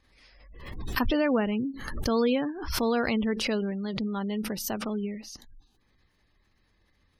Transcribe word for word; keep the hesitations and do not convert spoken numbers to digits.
After their wedding, Dolia, Fuller, and her children lived in London for several years.